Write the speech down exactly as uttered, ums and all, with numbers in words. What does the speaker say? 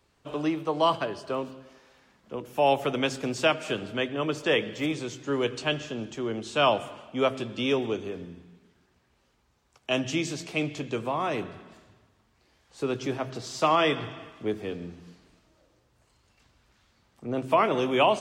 believe the lies. Don't, don't fall for the misconceptions. Make no mistake, Jesus drew attention to himself. You have to deal with him. And Jesus came to divide so that you have to side with him. And then finally, we also